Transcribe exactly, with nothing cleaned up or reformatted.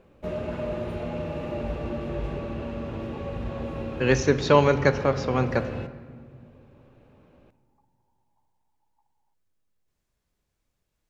Réception vingt-quatre heures sur vingt-quatre.